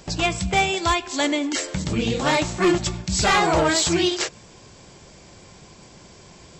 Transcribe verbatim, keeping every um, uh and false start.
Yes, they like lemons. We like fruit, sour or sweet.